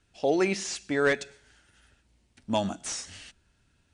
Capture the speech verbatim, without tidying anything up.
Holy Spirit moments.